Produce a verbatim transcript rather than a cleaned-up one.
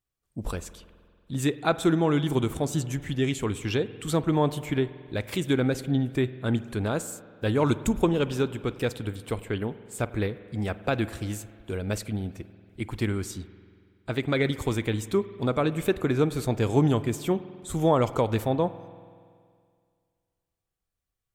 Ou presque. Lisez absolument le livre de Francis Dupuy-Derry sur le sujet, tout simplement intitulé « La crise de la masculinité, un mythe tenace ». D'ailleurs, le tout premier épisode du podcast de Victor Tuaillon s'appelait « Il n'y a pas de crise de la masculinité ». Écoutez-le aussi. Avec Magali Crozet-Calisto, on a parlé du fait que les hommes se sentaient remis en question, souvent à leur corps défendant,